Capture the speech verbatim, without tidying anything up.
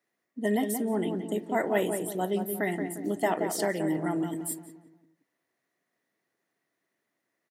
The next morning, they part ways as loving friends without restarting their romance.